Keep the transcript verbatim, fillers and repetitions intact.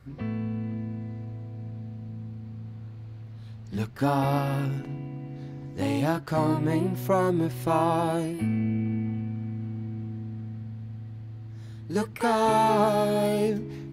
Look up, they are coming from afar. Look up,